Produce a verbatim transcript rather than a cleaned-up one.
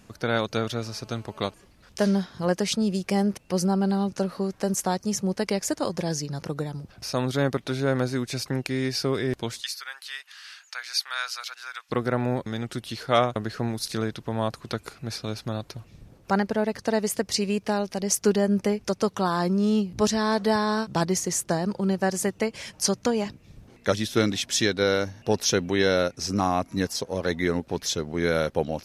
které otevře zase ten poklad. Ten letošní víkend poznamenal trochu ten státní smutek. Jak se to odrazí na programu? Samozřejmě, protože mezi účastníky jsou i polští studenti, takže jsme zařadili do programu minutu ticha, abychom uctili tu památku, tak mysleli jsme na to. Pane prorektore, vy jste přivítal tady studenty. Toto klání pořádá buddy systém univerzity. Co to je? Každý student, když přijede, potřebuje znát něco o regionu, potřebuje pomoc.